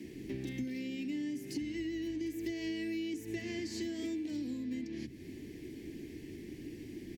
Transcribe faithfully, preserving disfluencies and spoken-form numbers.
Bring us to this very special moment.